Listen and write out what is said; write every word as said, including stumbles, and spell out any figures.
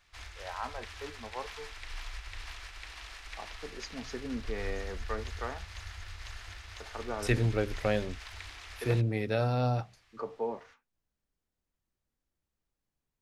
آه، عمل فيلم برضه اعتقد اسمه سيفنج برايفت رايان في الحرب العالميه. سيفنج برايفت رايان فيلم ده جبار.